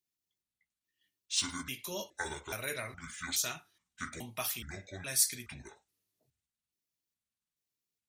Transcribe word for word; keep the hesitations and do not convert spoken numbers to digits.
Se dedicó a la carrera religiosa que compaginó con la escritura.